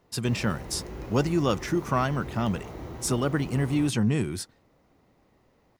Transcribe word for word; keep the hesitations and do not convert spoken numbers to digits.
of insurance. Whether you love true crime or comedy, celebrity interviews or news,